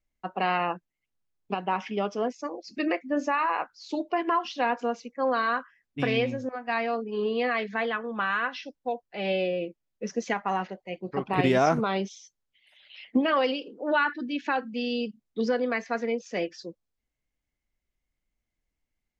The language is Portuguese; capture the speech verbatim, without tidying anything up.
para dar filhotes, elas são submetidas a super maus tratos, elas ficam lá presas Sim, numa gaiolinha, aí vai lá um macho, co- é, eu esqueci a palavra técnica para isso, procriar. mas não, ele, o ato de, fa- de dos animais fazerem sexo.